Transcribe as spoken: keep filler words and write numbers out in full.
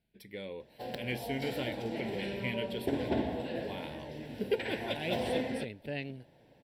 to go. And as soon as I opened it, Hannah just went, wow. I said the same thing.